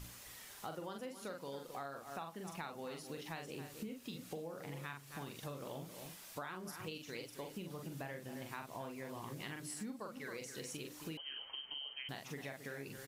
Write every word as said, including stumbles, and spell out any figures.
Uh, the ones I circled are Falcons-Cowboys, which has a fifty-four and a half point total. Browns-Patriots, both teams looking better than they have all year long. And I'm super curious to see if Cleveland that trajectory.